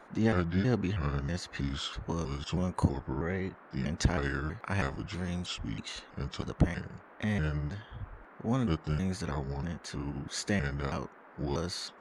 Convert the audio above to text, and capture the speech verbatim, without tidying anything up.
The idea behind this piece was to incorporate the entire I Have a Dream speech into the painting. And one of the things that I wanted to stand out was